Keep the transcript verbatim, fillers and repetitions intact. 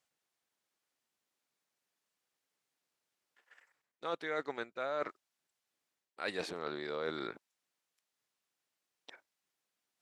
No, te iba a comentar. Ah, ya se me olvidó el,